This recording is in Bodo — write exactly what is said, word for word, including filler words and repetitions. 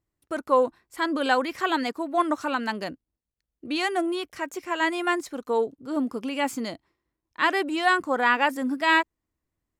फोरखौ सानबोलावरि खालामनायखौ बन्द खालामनांगोन। बेयो नोंनि खाथि खालानि मानसिफोरखौ गोहोम खोख्लैगासिनो, आरो बेयो आंखौ रागा जोंहोगा।